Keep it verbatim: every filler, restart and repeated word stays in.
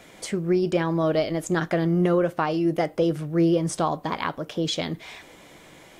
to re-download it, and it's not going to notify you that they've reinstalled that application.